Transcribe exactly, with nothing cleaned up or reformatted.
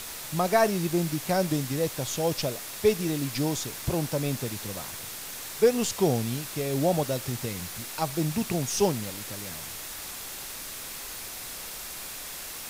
magari rivendicando in diretta social fedi religiose prontamente ritrovate. Berlusconi, che è uomo d'altri tempi, ha venduto un sogno agli italiani.